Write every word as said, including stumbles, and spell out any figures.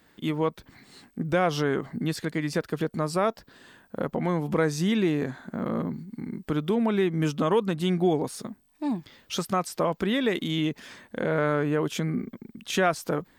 И вот даже несколько десятков лет назад, по-моему, в Бразилии придумали Международный день голоса. шестнадцатого апреля, и э, я очень часто